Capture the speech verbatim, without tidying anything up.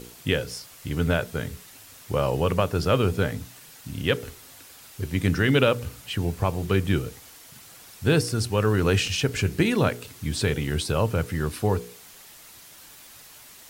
Yes, even that thing. Well, what about this other thing? Yep. If you can dream it up, she will probably do it. This is what a relationship should be like, you say to yourself after your fourth